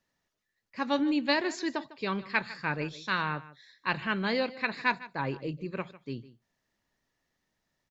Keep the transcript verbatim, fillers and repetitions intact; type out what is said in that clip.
Cafodd nifer y swyddogion carchar eu lladd a rhannau o'r carchardai eu difrodi.